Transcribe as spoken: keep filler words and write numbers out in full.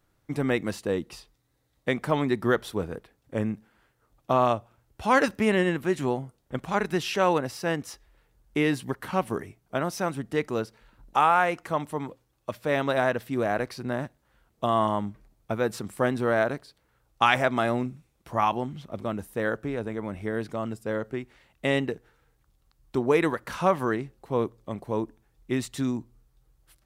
to make mistakes and coming to grips with it. And uh, part of being an individual and part of this show, in a sense, is recovery. I know it sounds ridiculous. I come from a family, I had a few addicts in that. Um, I've had some friends who are addicts. I have my own problems. I've gone to therapy. I think everyone here has gone to therapy. And the way to recovery, quote unquote, is to